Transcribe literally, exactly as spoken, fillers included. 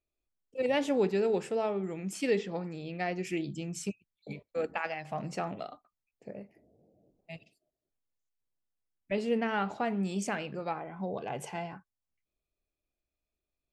对，但是我觉得我说到容器的时候，你应该就是已经心里有一个大概方向了。对，没没事，那换你想一个吧，然后我来猜呀。